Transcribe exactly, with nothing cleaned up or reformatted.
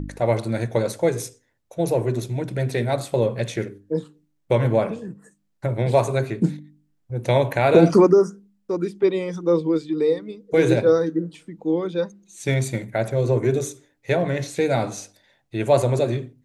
que estava ajudando a recolher as coisas, com os ouvidos muito bem treinados, falou: é tiro, vamos embora, vamos vazar daqui. Então o Com cara, todas, toda a experiência das ruas de Leme, pois ele é, já identificou, já. sim, sim, o cara tem os ouvidos realmente treinados. E vazamos ali.